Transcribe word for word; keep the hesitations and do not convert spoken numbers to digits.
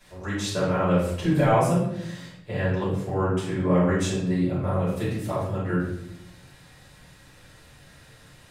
reached the amount of two thousand and look forward to uh, reaching the amount of fifty-five hundred